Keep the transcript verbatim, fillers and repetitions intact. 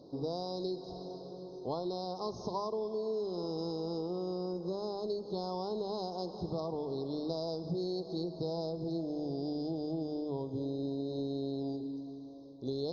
ذلك ولا أصغر من ذلك ولا أكبر إلا في كتاب مبين.